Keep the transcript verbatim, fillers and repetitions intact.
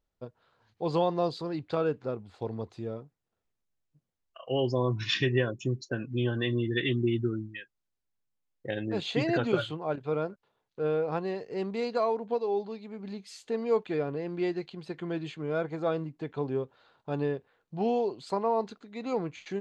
O zamandan sonra iptal ettiler bu formatı ya. O zaman bir şey diyemem. Çünkü sen dünyanın en iyileri N B A'de oynuyor. Ya Yani bir şey tık ne hata. diyorsun Alperen? Ee, hani N B A'de Avrupa'da olduğu gibi bir lig sistemi yok ya, yani N B A'de kimse küme düşmüyor. Herkes aynı ligde kalıyor. Hani bu sana mantıklı geliyor mu?